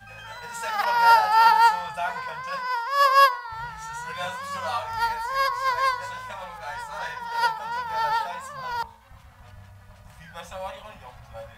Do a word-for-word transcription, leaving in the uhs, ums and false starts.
Das ist einfach geil, als man das so sagen könnte. Das ist so ganz so arg. Das kann man doch gar nicht sein. Da kommt doch keiner Scheiß machen. Viel besser war die auch nicht auf dem Seite.